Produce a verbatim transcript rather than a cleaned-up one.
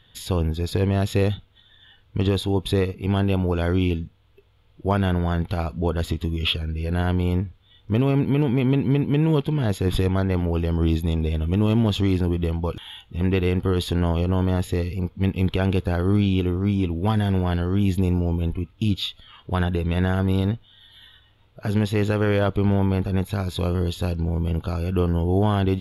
sons. So me I say, me just hope say him and them all a real one on one talk about the situation there, you know what I mean? Me know him, me know me, me, me, me know to myself say man them all them reasoning there, you know. Me know him must reason with them, but them dead in person now, you know me I say him, him can get a real, real one on one reasoning moment with each one of them, you know what I mean? As me say, it's a very happy moment and it's also a very sad moment because you don't know who want the